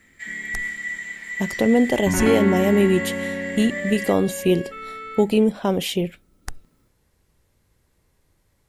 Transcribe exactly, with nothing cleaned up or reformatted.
Actualmente reside en Miami Beach y Beaconsfield, Buckinghamshire.